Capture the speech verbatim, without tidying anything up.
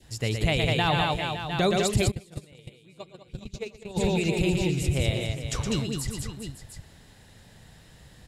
Stay now, now, don't just take it from me. We've got the P J Communications here. Tweet.